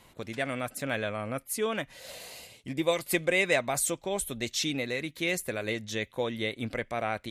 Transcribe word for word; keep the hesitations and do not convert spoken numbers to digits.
Quotidiano nazionale La Nazione. Il divorzio è breve, a basso costo, decine le richieste, la legge coglie impreparati